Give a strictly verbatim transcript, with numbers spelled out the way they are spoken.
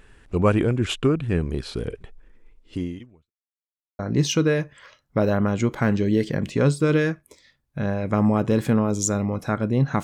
Nobody understood him, he said. He لیست شده و در مجموع پنجاه و یک امتیاز داره و معدل فیلم از نظر منتقدین